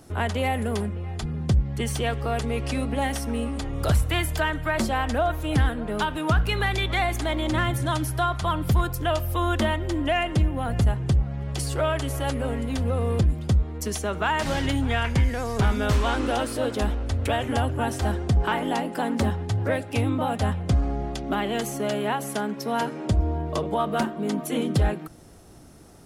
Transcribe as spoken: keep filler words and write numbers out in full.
I dey alone. This year God make you bless me. Cause this kind pressure no fi handle. I've been working many days, many nights non-stop on foot, no food and any water. This road is a lonely road. To survive only you know. I'm a one girl soldier, dreadlock rasta, high like ganja, breaking border. By say yes and toi, Oboba minty jack.